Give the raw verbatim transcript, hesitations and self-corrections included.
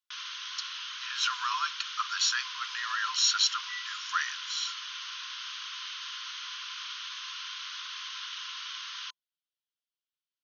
It is a relic of the seigneurial system of New France.